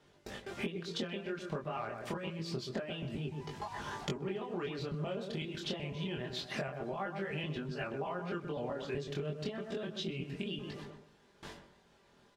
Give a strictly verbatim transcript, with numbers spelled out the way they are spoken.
Heat exchangers provide free, sustained heat. The real reason most heat exchange units have larger engines and larger blowers is to attempt to achieve heat